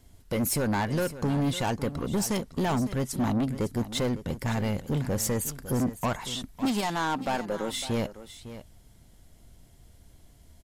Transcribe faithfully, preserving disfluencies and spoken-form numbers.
pensionarilor pâine și alte produse la un preț mai mic decât cel pe care îl găsesc în oraș. Liliana Barberoșie.